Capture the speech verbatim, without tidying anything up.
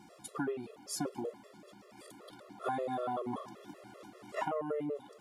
It's pretty simple. I am powering